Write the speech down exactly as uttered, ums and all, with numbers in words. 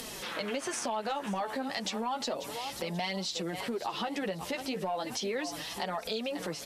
In Mississauga, Markham, and Toronto, they managed to recruit one hundred fifty volunteers and are aiming for